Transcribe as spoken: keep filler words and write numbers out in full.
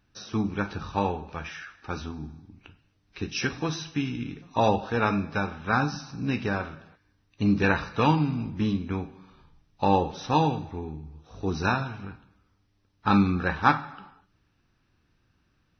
صورت خوابش فزود که چه خسبی آخر اندر رز نگر، این درختان بین و آثار و خضر، امر حق